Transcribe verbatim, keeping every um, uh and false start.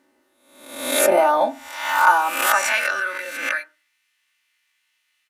Now, um, if I take a little bit of a break.